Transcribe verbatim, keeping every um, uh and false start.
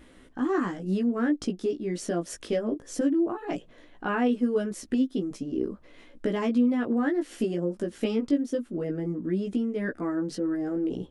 Ah, you want to get yourselves killed? So do I, I who am speaking to you. But I do not want to feel the phantoms of women wreathing their arms around me.